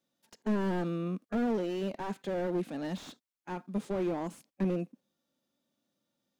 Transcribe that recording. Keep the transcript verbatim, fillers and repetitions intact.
um, early after we finish, uh, before you all, I mean,